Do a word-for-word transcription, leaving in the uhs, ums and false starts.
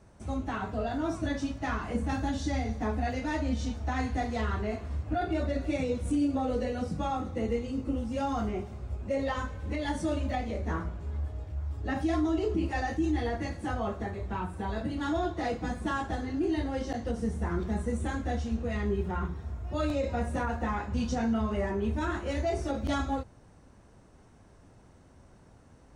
Scontato, la nostra città è stata scelta fra le varie città italiane proprio perché è il simbolo dello sport, dell'inclusione, della, della solidarietà. La Fiamma Olimpica Latina è la terza volta che passa, la prima volta è passata nel millenovecentosessanta, sessantacinque anni fa, poi è passata diciannove anni fa e adesso abbiamo